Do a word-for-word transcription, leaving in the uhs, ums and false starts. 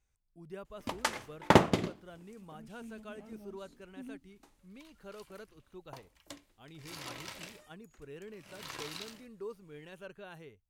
उद्यापासून वर्तमानपत्रांनी माझ्या सकाळची सुरुवात करण्यासाठी मी खरोखरच उत्सुक आहे आणि हे माहिती आणि प्रेरणेचा दैनंदिन डोस मिळण्यासारखं आहे.